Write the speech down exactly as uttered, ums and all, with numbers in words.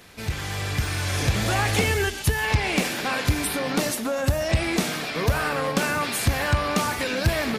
Back in the day, I used to misbehave, ride around town like a lemon.